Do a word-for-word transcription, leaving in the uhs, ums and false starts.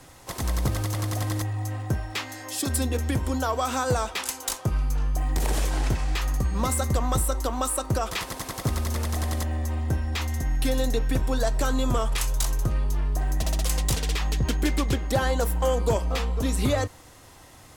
Shooting the people na wahala. Massacre, massacre, massacre. Killing the people like animal. The people be dying of hunger. Please hear.